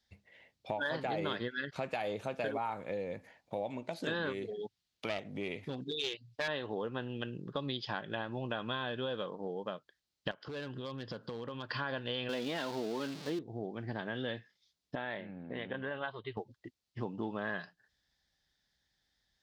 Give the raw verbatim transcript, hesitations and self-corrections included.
พอเข้าใจ นิดหน่อยใช่ไหม? เข้าใจ เข้าใจบ้าง เออ ผมว่ามันก็สเออ นุกดี โอ้โฮ แปลกดี สนุกดี ใช่ โอ้โฮ มัน มันก็มีฉากดราม่ง drama ด้วยแบบ โอ้โฮ แบบจากเพื่อนคิดว่าเป็นศัตรูต้องมาฆ่ากันเอง อะไรเงี้ย โอ้โฮ มัน เฮ้ย โอ้โฮ มันขนาดนั้นเลย ใช่ อืเนี่ยก็ม เรื่องล่าสุดที่ผม ที่ผมดูมา